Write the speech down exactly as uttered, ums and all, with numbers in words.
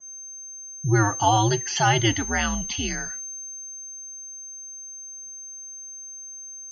We're all excited around here.